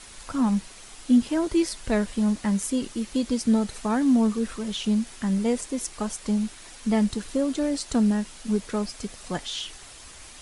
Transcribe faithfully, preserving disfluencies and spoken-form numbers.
Come, inhale this perfume and see if it is not far more refreshing and less disgusting than to fill your stomach with roasted flesh.